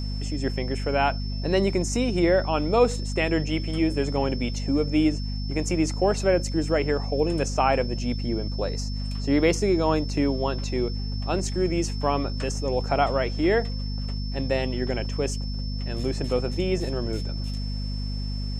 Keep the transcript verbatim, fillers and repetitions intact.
Just use your fingers for that. And then you can see here on most standard G P Us, there's going to be two of these. You can see these coarse threaded screws right here holding the side of the G P U in place. So you're basically going to want to unscrew these from this little cutout right here, and then you're going to twist and loosen both of these and remove them.